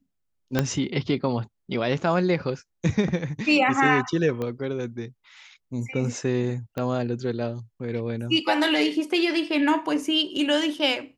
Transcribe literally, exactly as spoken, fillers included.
No, sí, es que como igual estamos lejos. Sí, Yo soy de ajá. Chile, pues acuérdate. Sí, sí. Entonces estamos al otro lado, pero bueno. Sí, cuando lo dijiste yo dije, no, pues sí, y lo dije.